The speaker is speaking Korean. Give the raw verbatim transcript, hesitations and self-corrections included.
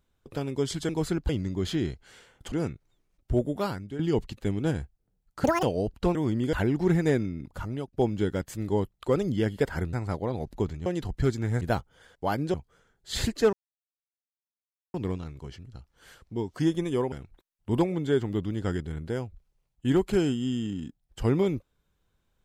다는 걸 실제인 것을 봐 있는 것이 저는 보고가 안 될 리 없기 때문에 그동안에 없던 의미가 발굴해낸 강력범죄 같은 것과는 이야기가 다른 상사고는 없거든요. 이 덮여지는 해입니다. 완전 실제로 늘어난 것입니다. 뭐 그 얘기는 여러 번 노동 문제에 좀 더 눈이 가게 되는데요. 이렇게 이 젊은